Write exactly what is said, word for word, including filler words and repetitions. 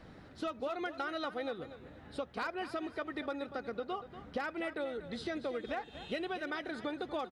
So government ನಾನಲ್ಲ final. So cabinet sub committee ಬಂದಿರತಕ್ಕಂಥದ್ದು, cabinet decision ತಗೊಂಡಿದೆ. Anyway the matter is going to court.